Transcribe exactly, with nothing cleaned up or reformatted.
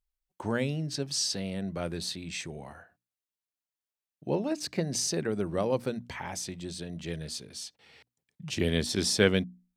Grains of sand by the seashore. Well, let's consider the relevant passages in Genesis. Genesis seventeen,